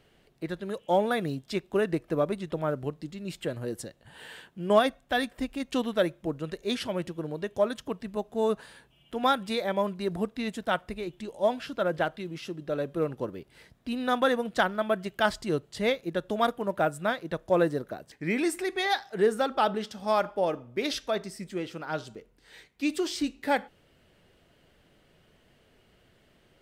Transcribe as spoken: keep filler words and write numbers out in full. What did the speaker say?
এটা তুমি অনলাইনেই চেক করে দেখতে পাবে যে তোমার ভর্তিটি নিশ্চয়ন হয়েছে। নয় তারিখ থেকে চৌদ্দ তারিখ পর্যন্ত এই সময়টুকুর মধ্যে কলেজ কর্তৃপক্ষ তোমার যে অ্যামাউন্ট দিয়ে ভর্তি হয়েছে তার থেকে একটি অংশ তারা জাতীয় বিশ্ববিদ্যালয়ে প্রেরণ করবে। তিন নম্বর এবং চার নম্বর যে কাজটি হচ্ছে এটা তোমার কোনো কাজ না, এটা কলেজের কাজ। রিলিজ স্লিপে রেজাল্ট পাবলিশড হওয়ার পর বেশ কয়েকটি সিচুয়েশন আসবে। কিছু শিক্ষার্থী